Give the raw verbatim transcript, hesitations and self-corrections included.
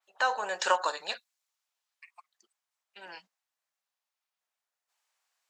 있다고는 들었거든요. 음.